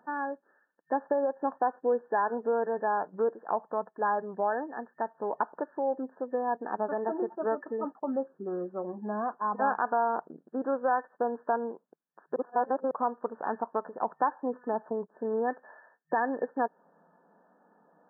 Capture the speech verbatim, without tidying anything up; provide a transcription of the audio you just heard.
Das wäre jetzt noch was, wo ich sagen würde, da würde ich auch dort bleiben wollen, anstatt so abgeschoben zu werden. Aber das wenn das jetzt wirklich Kompromisslösung, ne? Aber ja, aber wie du sagst, wenn es dann später kommt, wo das einfach wirklich auch das nicht mehr funktioniert, dann ist natürlich